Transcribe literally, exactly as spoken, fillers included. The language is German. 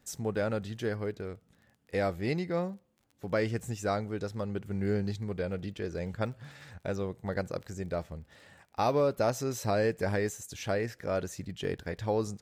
als moderner D J heute eher weniger. Wobei ich jetzt nicht sagen will, dass man mit Vinyl nicht ein moderner D J sein kann. Also mal ganz abgesehen davon. Aber das ist halt der heißeste Scheiß, gerade C D J dreitausend